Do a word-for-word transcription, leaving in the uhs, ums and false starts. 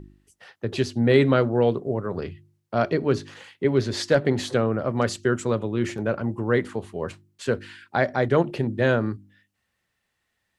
that just made my world orderly. Uh, it was it was a stepping stone of my spiritual evolution that I'm grateful for. So I, I don't condemn